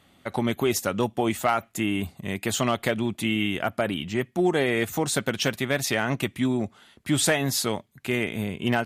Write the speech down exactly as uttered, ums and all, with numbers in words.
come questa dopo i fatti eh, che sono accaduti a Parigi, eppure forse per certi versi ha anche più, più senso che eh, in altri